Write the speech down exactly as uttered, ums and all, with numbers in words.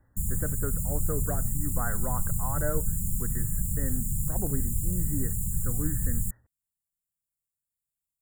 This episode is also brought to you by Rock Auto, which has been probably the easiest solution